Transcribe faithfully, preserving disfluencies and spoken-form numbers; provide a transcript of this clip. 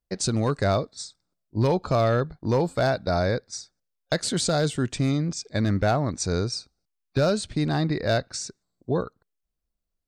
diets and workouts, low carb, low fat diets, exercise routines and imbalances. Does P ninety X work?